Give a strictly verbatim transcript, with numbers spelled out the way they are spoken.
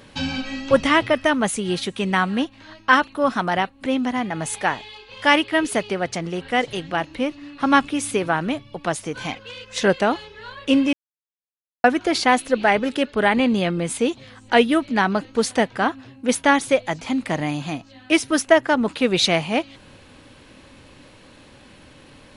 उद्धारकर्ता मसीह यीशु के नाम में आपको हमारा प्रेम भरा नमस्कार। कार्यक्रम सत्य वचन लेकर एक बार फिर हम आपकी सेवा में उपस्थित हैं। श्रोताओ, इन दिन पवित्र शास्त्र बाइबल के पुराने नियम में से अय्यूब नामक पुस्तक का विस्तार से अध्ययन कर रहे हैं। इस पुस्तक का मुख्य विषय है